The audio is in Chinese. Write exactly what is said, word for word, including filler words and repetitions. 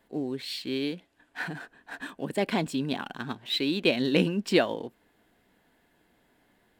五十，我再看几秒了哈，十一点零九。